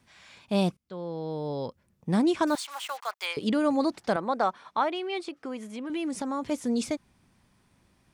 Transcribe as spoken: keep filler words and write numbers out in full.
えーっと、何話しましょうかっていろいろ戻ってたら、まだアイリーミュージック with ジムビームサマーフェスにせん